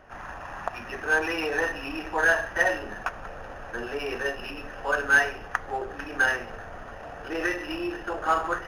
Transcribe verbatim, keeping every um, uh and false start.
Ikke for å leve et liv for deg selv, men leve et liv for meg og i meg. Leve et liv som kan fortelle